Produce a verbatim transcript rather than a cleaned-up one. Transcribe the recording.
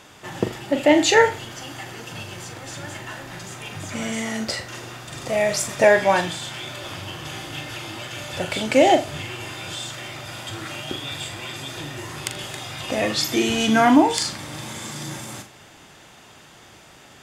adventure. And there's the third one. Looking good. There's the normals.